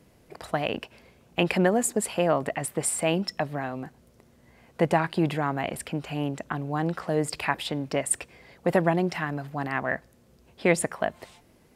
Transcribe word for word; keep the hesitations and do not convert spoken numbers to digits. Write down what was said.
plague, and Camillus was hailed as the saint of Rome. The docudrama is contained on one closed caption disc with a running time of one hour. Here's a clip.